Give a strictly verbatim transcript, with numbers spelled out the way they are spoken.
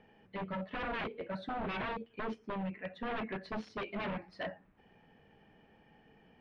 ei kontrolli ega suuna riik Eesti immigratsiooniprotsessi enam üldse.